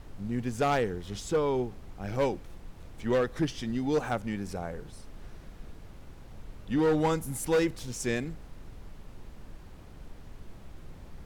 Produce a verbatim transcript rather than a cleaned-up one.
new desires, or so I hope. If you are a Christian, you will have new desires. You were once enslaved to sin,